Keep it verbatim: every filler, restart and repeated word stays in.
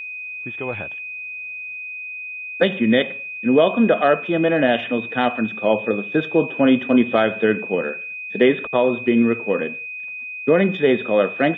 Please go ahead. Thank you, Nick, and welcome to R P M International's conference call for the fiscal twenty twenty-five third quarter. Today's call is being recorded. Joining today's call are Frank